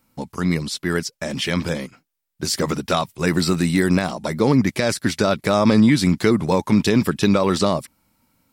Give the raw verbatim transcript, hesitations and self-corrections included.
of premium spirits and champagne. Discover the top flavors of the year now by going to Caskers dot com and using code welcome ten for ten dollars off.